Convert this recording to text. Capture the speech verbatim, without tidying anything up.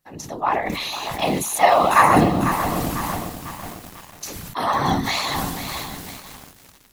comes to the water. And so, um, um,